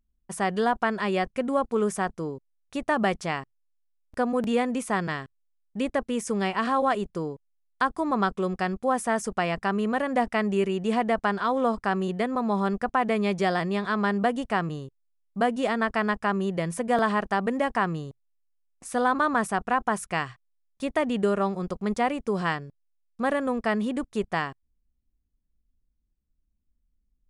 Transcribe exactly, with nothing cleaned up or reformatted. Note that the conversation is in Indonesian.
Pasal delapan ayat ke dua puluh satu. Kita baca. Kemudian di sana, di tepi sungai Ahawa itu, aku memaklumkan puasa supaya kami merendahkan diri di hadapan Allah kami dan memohon kepadanya jalan yang aman bagi kami, bagi anak-anak kami dan segala harta benda kami. Selama masa Prapaskah, kita didorong untuk mencari Tuhan, merenungkan hidup kita,